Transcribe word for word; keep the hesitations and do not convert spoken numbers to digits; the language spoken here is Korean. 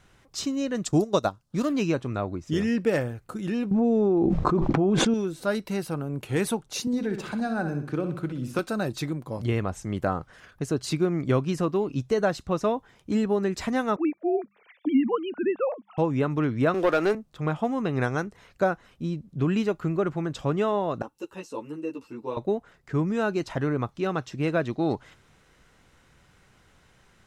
친일은 좋은 거다. 이런 얘기가 좀 나오고 있어요. 일베, 그 일부 그 보수 사이트에서는 계속 친일을 찬양하는 그런 글이 있었잖아요, 지금껏. 예, 맞습니다. 그래서 지금 여기서도 이때다 싶어서 일본을 찬양하고 있고, 일본이 그래서 더 위안부를 위한 거라는 정말 허무맹랑한, 그러니까 이 논리적 근거를 보면 전혀 납득할 수 없는데도 불구하고 교묘하게 자료를 막 끼워 맞추게 해가지고